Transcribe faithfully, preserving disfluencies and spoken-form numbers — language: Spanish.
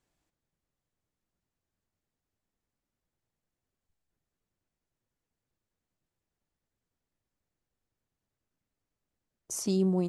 Sí, muy